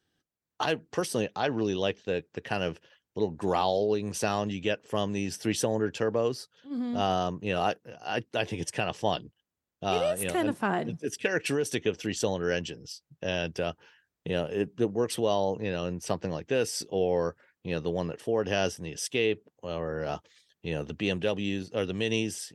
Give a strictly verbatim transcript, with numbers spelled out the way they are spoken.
I personally, I really like the the kind of little growling sound you get from these three cylinder turbos. Mm-hmm. Um, you know, I, I, I think it's kind of fun. Uh, it is you know, kind of fun. It's characteristic of three cylinder engines, and uh, you know, it, it works well, you know, in something like this, or you know, the one that Ford has in the Escape, or uh, you know, the B M Ws or the Minis.